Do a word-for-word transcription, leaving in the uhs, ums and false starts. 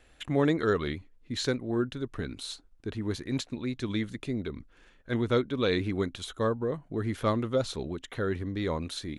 Next morning early he sent word to the prince that he was instantly to leave the kingdom, and without delay he went to Scarborough, where he found a vessel which carried him beyond sea.